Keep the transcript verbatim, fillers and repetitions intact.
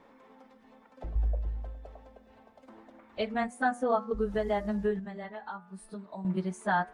Ermənistan Silahlı Qüvvələrinin bölmələri avqustun on biri saat